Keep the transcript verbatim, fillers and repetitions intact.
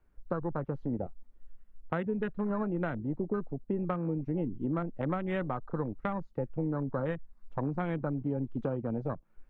있다고 밝혔습니다. 바이든 대통령은 이날 미국을 국빈 방문 중인 에마뉘엘 마크롱 프랑스 대통령과의 정상회담 뒤연 기자회견에서